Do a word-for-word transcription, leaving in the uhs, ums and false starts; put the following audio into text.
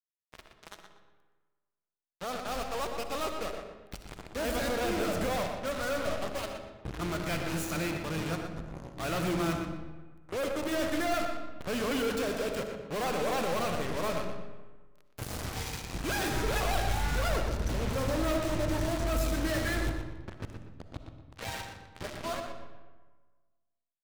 يلا يلا خلصنا خلصنا ليتس جو يلا يلا محمد قاعد بيلس علي بطريقه I love you man ويلكم يا كلاب هيو هيو اجا اجا اجا ورانا ورانا ورانا هي ورانا